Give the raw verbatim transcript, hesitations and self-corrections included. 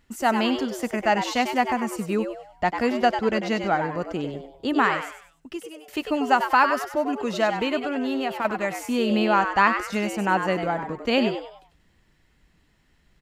pronunciamento do secretário-chefe da Casa Civil da candidatura de Eduardo Botelho. E mais, o que significam os afagos públicos de Abílio Brunini e a Fábio Garcia em meio a ataques direcionados a Eduardo Botelho?